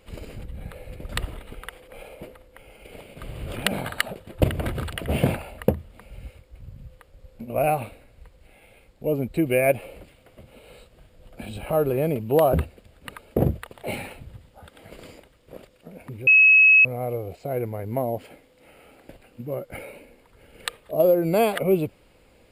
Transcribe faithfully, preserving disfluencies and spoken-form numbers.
Well, wasn't too bad. There's hardly any blood. Just out of the side of my mouth. But other than that, it was a